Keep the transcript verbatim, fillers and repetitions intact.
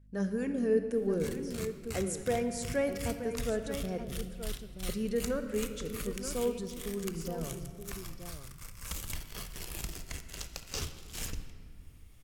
Nahum heard the words and sprang straight at the throat of Hadden, but he did not reach it, for the soldiers pulled him down.